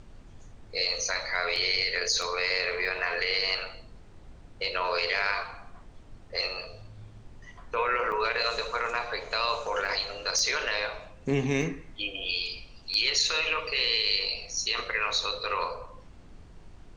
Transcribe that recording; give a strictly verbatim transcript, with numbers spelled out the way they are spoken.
en San Javier, El Soberbio, en Alén, en Oberá, en todos los lugares donde fueron afectados por las inundaciones, ¿no? Uh-huh. y, y eso es lo que siempre nosotros